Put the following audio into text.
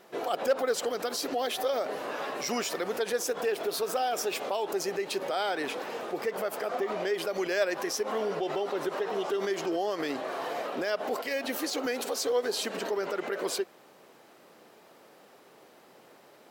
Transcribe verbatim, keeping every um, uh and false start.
Até por esse comentário se mostra justo, né? Muitas vezes você tem as pessoas, ah, essas pautas identitárias, por que, que vai ficar tem o mês da mulher? Aí tem sempre um bobão para dizer por que, que não tem o mês do homem, né? Porque dificilmente você ouve esse tipo de comentário preconceituoso.